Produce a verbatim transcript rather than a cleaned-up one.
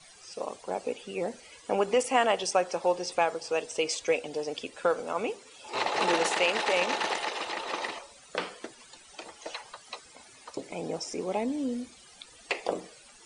So I'll grab it here. And with this hand, I just like to hold this fabric so that it stays straight and doesn't keep curving on me. And do the same thing. And you'll see what I mean.